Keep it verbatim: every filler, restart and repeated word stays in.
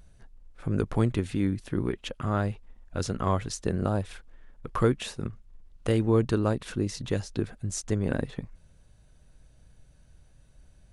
from the point of view through which I, as an artist in life, approach them, they were delightfully suggestive and stimulating.